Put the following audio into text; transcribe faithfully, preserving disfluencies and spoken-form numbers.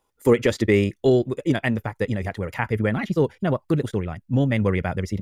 for it just to be all, you know, and the fact that, you know, you had to wear a cap everywhere. And I actually thought, you know what, good little storyline. More men worry about their receding